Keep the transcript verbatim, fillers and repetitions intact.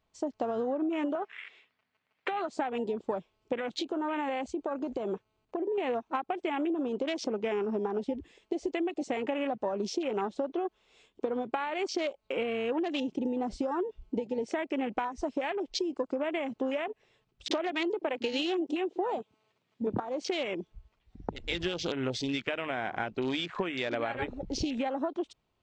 Se estaba durmiendo. Todos saben quién fue, pero los chicos no van a decir por qué tema. Por miedo. Aparte, a mí no me interesa lo que hagan los demás, ¿no es cierto? De ese tema que se encargue la policía, nosotros. Pero me parece eh, una discriminación de que le saquen el pasaje a los chicos que van a estudiar solamente para que digan quién fue. Me parece... Ellos los indicaron a, a tu hijo y a la barriga. Sí, y a los otros